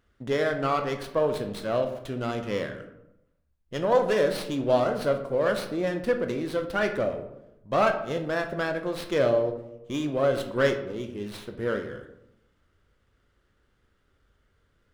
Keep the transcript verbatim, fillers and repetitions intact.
dare not expose himself to night air. In all this he was, of course, the antipodes of Tycho, but in mathematical skill he was greatly his superior.